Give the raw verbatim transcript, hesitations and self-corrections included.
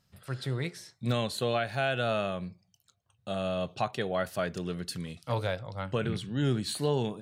For two weeks? No, so I had um, uh, pocket Wi-Fi delivered to me. Okay, okay. But it was really slow.